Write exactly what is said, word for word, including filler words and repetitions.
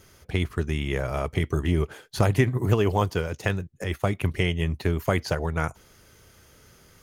pay for the uh, pay-per-view. So I didn't really want to attend a fight companion to fights that were not